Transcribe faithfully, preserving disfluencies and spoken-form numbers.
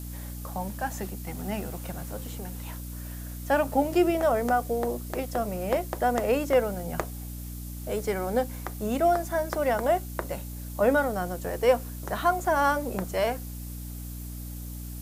건가스기 때문에 이렇게만 써주시면 돼요. 자, 그럼 공기비는 얼마고? 일 점 일. 그 다음에 에이 제로는요? 에이 제로는 이론 산소량을 네, 얼마로 나눠줘야 돼요? 자, 항상 이제